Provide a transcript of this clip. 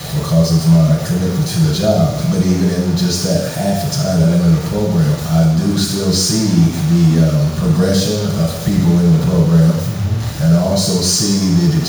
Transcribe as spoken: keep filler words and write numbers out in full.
because of my commitment to the job. But even in just that half the time that I'm in the program, I do still see the um, progression of people in the program, and I also see the